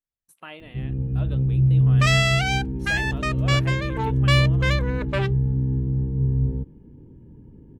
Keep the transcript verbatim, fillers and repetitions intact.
Stay nè, ở gần biển Tuy Hòa. Sáng mở cửa là thấy biển trước mắt luôn á mày.